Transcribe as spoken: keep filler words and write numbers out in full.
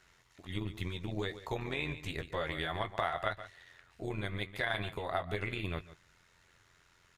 gli ultimi due commenti e poi arriviamo al Papa. Un meccanico a Berlino